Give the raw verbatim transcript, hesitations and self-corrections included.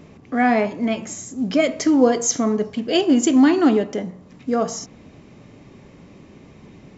Right, next. Get two words from the people. Eh, is it mine or your turn? Yours.